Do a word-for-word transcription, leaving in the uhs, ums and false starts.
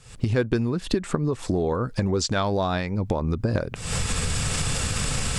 He had been lifted from the floor and was now lying upon the bed.